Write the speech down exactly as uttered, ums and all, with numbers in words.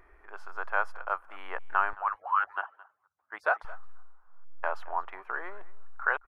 This is a test of the nine one one reset. Test one, two, three. Chris.